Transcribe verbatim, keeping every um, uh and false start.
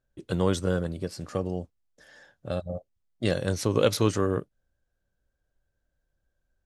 annoys them and he gets in trouble. Uh, yeah, and so the episodes were